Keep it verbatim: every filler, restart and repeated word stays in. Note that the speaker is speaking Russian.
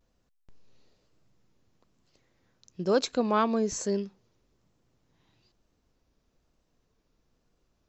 дочка мама и сын